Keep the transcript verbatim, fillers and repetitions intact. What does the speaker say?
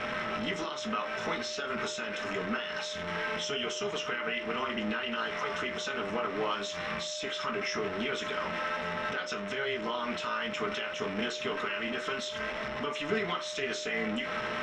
You've lost about zero point seven percent of your mass, so your surface gravity would only be ninety-nine point three percent of what it was six hundred trillion years ago. That's a very long time to adapt to a minuscule gravity difference, but if you really want to stay the same, you